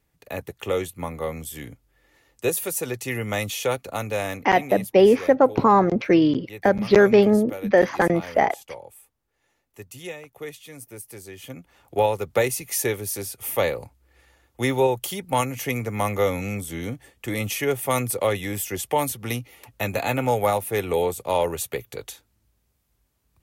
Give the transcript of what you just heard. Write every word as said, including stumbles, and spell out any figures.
at the closed Mangaung Zoo. This facility remains shut under an at the base of a palm tree, observing the sunset. The D A questions this decision while the basic services fail. We will keep monitoring the Mangaung Zoo to ensure funds are used responsibly and the animal welfare laws are respected.